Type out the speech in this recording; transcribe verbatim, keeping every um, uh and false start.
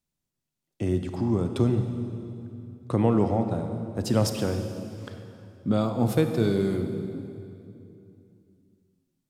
Et du coup, euh, Tone, comment Laurent t'a, t'a-t-il inspiré? Bah, en fait, euh,